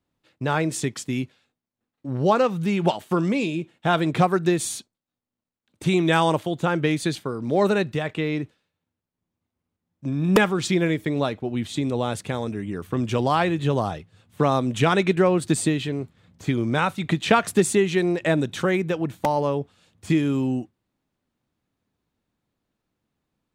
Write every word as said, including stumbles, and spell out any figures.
nine sixty. One of the, well, for me, having covered this team now on a full-time basis for more than a decade, never seen anything like what we've seen the last calendar year. From July to July, from Johnny Gaudreau's decision to Matthew Tkachuk's decision and the trade that would follow to